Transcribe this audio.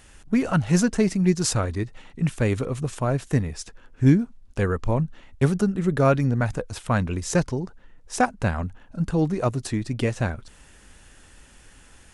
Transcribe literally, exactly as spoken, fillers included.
We unhesitatingly decided in favour of the five thinnest, who, thereupon, evidently regarding the matter as finally settled, sat down and told the other two to get out.